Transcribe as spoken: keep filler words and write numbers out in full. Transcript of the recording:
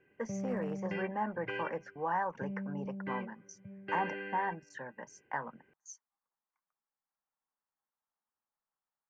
The series is remembered for its wildly comedic moments and fan service elements.